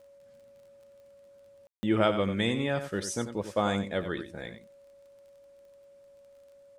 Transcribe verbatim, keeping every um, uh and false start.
You have a mania for simplifying everything.